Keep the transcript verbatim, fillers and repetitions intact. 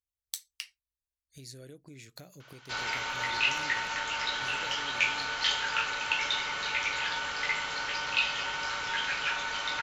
Eizooba ry'okwijuka okwetegyeka kwa Uganda